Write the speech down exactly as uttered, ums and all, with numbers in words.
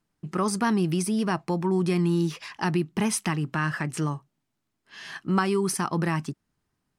Prosbami vyzýva poblúdených, aby prestali páchať zlo. Majú sa obrátiť